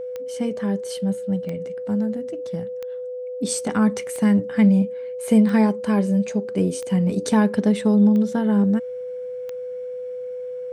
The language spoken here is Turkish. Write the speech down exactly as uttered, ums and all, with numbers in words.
şey tartışmasına girdik. Bana dedi ki işte artık sen hani senin hayat tarzın çok değişti. Hani iki arkadaş olmamıza rağmen